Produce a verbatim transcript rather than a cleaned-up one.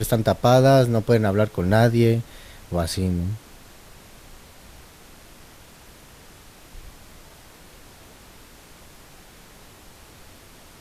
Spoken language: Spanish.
están tapadas, no pueden hablar con nadie o así, ¿no?